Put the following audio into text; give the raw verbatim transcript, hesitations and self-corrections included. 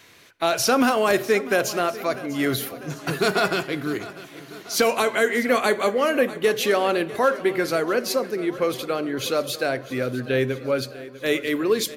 Uh, somehow I think somehow that's I not think fucking that's useful. I agree. So I, I you know, I, I wanted to get you on in part because I read something you posted on your Substack the other day that was a, a really